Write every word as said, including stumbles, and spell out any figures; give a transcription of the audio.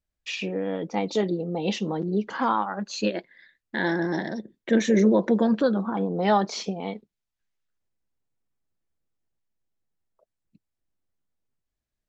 是在这里没什么依靠，而且，嗯、就是如果不工作的话也没有钱。